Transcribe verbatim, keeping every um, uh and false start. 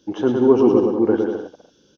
Són dues obertures.